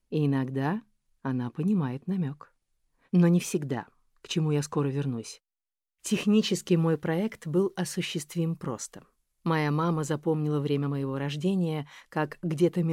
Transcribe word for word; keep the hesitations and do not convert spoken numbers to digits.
И иногда она понимает намек. Но не всегда, к чему я скоро вернусь. Технически мой проект был осуществим просто. Моя мама запомнила время моего рождения как где-то